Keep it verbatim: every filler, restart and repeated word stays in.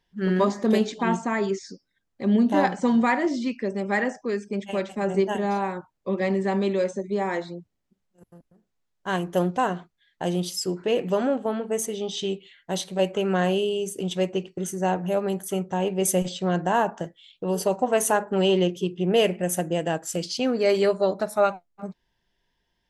Eu Hum, posso também te entendi. passar isso. É muita, Tá, são várias dicas, né? Várias coisas que a gente é pode fazer verdade. para organizar melhor essa viagem. Ah, então tá. A gente super. Vamos, vamos ver se a gente. Acho que vai ter mais. A gente vai ter que precisar realmente sentar e ver certinho a data. Eu vou só conversar com ele aqui primeiro para saber a data certinho, e aí eu volto a falar.